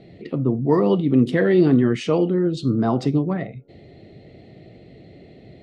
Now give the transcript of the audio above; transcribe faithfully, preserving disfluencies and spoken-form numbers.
of the world you've been carrying on your shoulders melting away.